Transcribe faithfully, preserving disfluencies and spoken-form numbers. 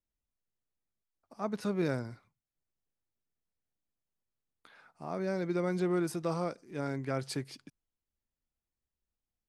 Abi tabii yani. Abi yani bir de bence böylesi daha yani gerçek